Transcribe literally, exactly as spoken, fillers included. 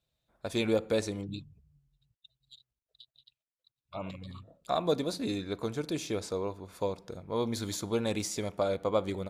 Alla fine lui appese e mi invita. Mamma mia. Ah, boh, ti posso dire, il concerto di Shiva è stato proprio forte. Poi mi sono visto pure Nerissima e pa- e Papà Vico